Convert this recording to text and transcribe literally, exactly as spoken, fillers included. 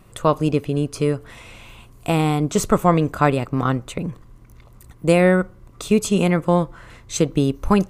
twelve lead if you need to, and just performing cardiac monitoring. Their Q T interval should be zero point